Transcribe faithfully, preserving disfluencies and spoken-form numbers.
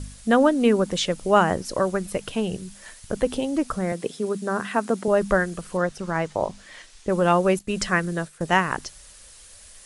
No one knew what the ship was or whence it came, but the king declared that he would not have the boy burned before its arrival. There would always be time enough for that.